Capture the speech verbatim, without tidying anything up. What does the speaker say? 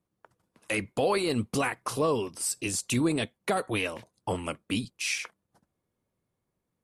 A boy in black clothes is doing a cartwheel on the beach.